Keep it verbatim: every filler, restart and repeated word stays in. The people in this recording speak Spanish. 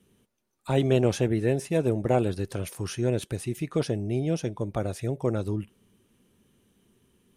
Hay menos evidencia de umbrales de transfusión específicos en niños en comparación con adultos.